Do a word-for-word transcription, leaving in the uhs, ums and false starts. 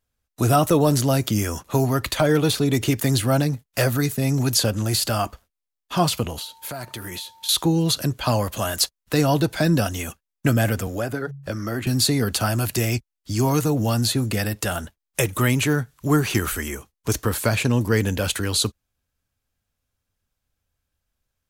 Without the ones like you, who work tirelessly to keep things running, everything would suddenly stop. Hospitals, factories, schools, and power plants, they all depend on you. No matter the weather, emergency, or time of day, you're the ones who get it done. At Grainger, we're here for you with professional-grade industrial support.